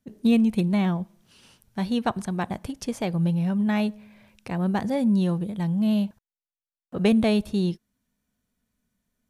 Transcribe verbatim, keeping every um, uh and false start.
tự nhiên như thế nào. Và hy vọng rằng bạn đã thích chia sẻ của mình ngày hôm nay. Cảm ơn bạn rất là nhiều vì đã lắng nghe. Ở bên đây thì